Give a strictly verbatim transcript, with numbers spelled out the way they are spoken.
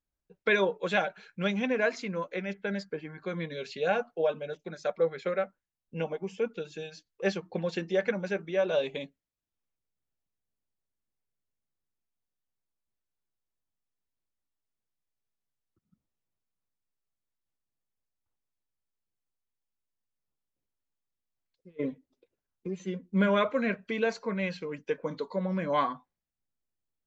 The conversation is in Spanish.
pero, o sea, no en general, sino en esto en específico de mi universidad, o al menos con esta profesora, no me gustó, entonces, eso, como sentía que no me servía, la dejé. Sí, sí, sí, me voy a poner pilas con eso y te cuento cómo me va.